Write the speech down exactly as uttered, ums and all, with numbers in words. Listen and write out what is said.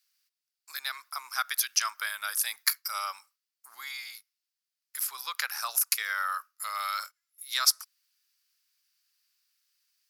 Lenny, I'm, I'm happy to jump in. I think um, we, if we look at healthcare, uh, yes,